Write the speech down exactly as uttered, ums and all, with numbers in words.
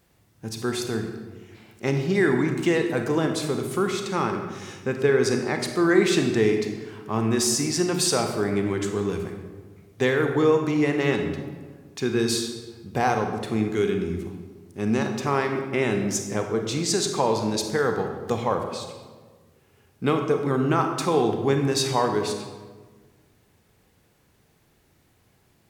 That's verse thirty. And here we get a glimpse for the first time that there is an expiration date on this season of suffering in which we're living. There will be an end to this battle between good and evil. And that time ends at what Jesus calls in this parable the harvest. Note that we're not told when this harvest